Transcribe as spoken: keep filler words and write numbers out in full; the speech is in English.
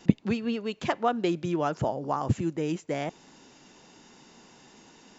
we we we kept one baby one for a while a few days there